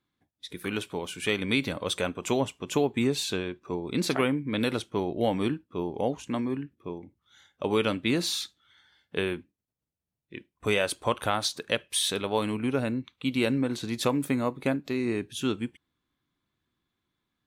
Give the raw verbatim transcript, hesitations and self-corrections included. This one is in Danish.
I skal følge os på sociale medier, også gerne på Thors, på Thor Beers øh, på Instagram, tak. Men ellers på Ord om Øl, på Aarhusen om Øl, på A Word on Beers, øh, på jeres podcast-apps, eller hvor I nu lytter hen. Giv de anmeldelser, de tommelfinger op i kant, det betyder vi.